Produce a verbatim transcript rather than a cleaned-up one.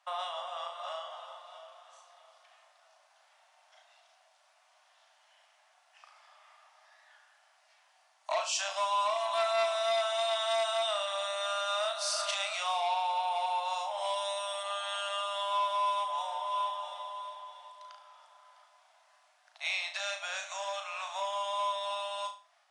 عاشق است که یار دیده به گل